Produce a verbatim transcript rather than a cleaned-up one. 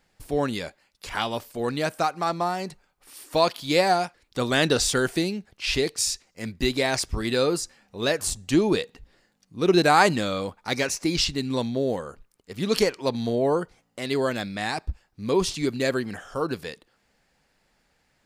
California. California, I thought in my mind. Fuck yeah. The land of surfing, chicks, and big-ass burritos. Let's do it. Little did I know, I got stationed in Lemoore. If you look at Lemoore anywhere on a map, most of you have never even heard of it.